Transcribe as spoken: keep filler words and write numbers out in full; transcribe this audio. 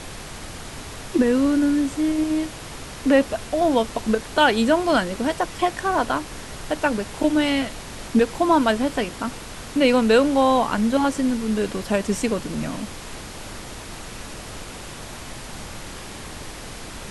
매운 음식 맵, 어, 막, 막 맵다 이 정도는 아니고 살짝 칼칼하다. 살짝 매콤해 매콤한 맛이 살짝 있다. 근데 이건 매운 거 안 좋아하시는 분들도 잘 드시거든요.